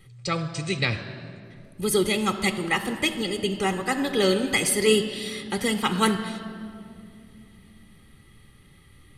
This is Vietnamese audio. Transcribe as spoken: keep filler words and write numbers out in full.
trong chiến dịch này. Vừa rồi thì anh Ngọc Thạch cũng đã phân tích những cái tính toán của các nước lớn tại Syria. À, thưa anh Phạm Huân,